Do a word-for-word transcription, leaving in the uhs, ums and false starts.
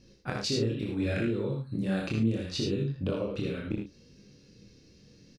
acel i wi aryo nyaka ki mia acel doko pyera abich.